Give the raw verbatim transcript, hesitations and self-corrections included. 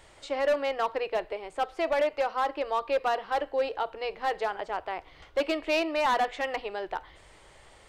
शहरों में नौकरी करते हैं। सबसे बड़े त्योहार के मौके पर हर कोई अपने घर जाना चाहता है, लेकिन ट्रेन में आरक्षण नहीं मिलता।